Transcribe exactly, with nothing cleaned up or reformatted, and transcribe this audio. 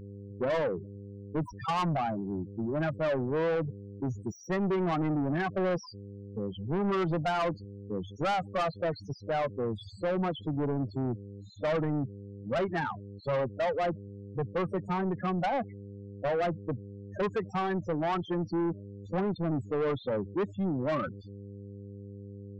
go. It's Combine Week. The N F L world is descending on Indianapolis. There's rumors about, there's draft prospects to scout, there's so much to get into starting right now. So it felt like the perfect time to come back. It felt like the perfect time to launch into twenty twenty-four. So if you weren't